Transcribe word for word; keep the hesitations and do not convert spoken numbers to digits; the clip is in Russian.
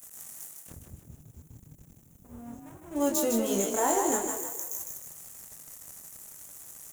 Лучший в мире, правильно?